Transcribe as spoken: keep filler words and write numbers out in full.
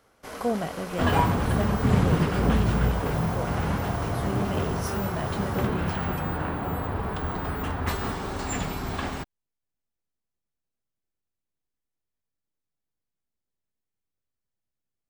购买的人分布的这个密度也比较广，所以每一次买这个东西其实挺麻烦的。